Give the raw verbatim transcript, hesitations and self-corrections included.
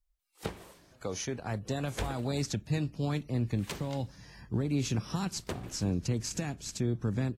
should identify ways to pinpoint and control radiation hotspots and take steps to prevent